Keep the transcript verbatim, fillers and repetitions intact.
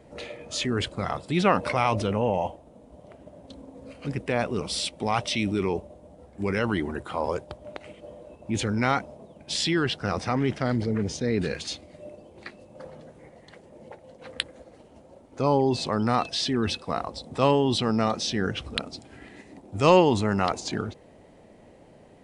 cirrus clouds. These aren't clouds at all. Look at that little splotchy little whatever you want to call it. These are not cirrus clouds. How many times am I going to say this? Those are not cirrus clouds. Those are not cirrus clouds. Those are not cirrus.